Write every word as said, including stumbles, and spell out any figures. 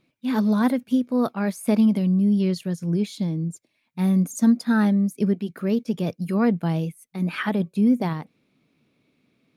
Yeah, a lot of people are setting their New Year's resolutions, and sometimes it would be great to get your advice on how to do that.